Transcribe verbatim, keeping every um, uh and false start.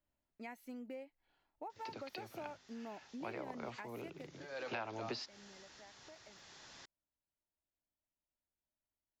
Nyasingbe. Duktig på det. Och jag, jag får väl lära mig att best-